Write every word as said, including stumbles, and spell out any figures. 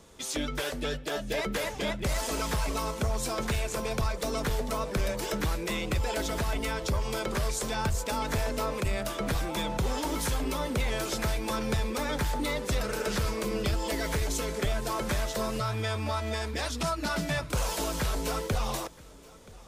Подавай вопрос, а мне забивай голову проблемами. Не переживай ни о чем, мы просто оставь это мне. Маме, будь со мной нежной, маме, мы не держим. Нет никаких секретов между нами, маме, между нами.